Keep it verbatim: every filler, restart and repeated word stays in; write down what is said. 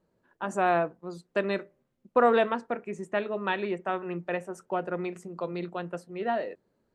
hasta pues, tener problemas porque hiciste algo mal y estaban impresas cuatro mil, cinco mil, cuántas unidades.